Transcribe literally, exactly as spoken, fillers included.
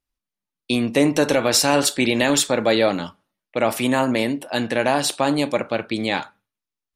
Intenta travessar els Pirineus per Baiona, però finalment entrarà a Espanya per Perpinyà.